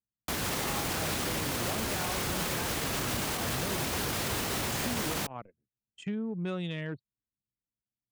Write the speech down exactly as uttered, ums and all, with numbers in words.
Two millionaires